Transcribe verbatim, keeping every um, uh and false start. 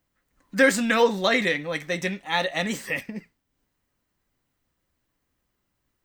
There's no lighting, like, they didn't add anything.